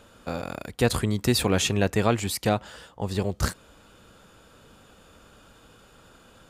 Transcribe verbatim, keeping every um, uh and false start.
euh, quatre unités sur la chaîne latérale jusqu'à environ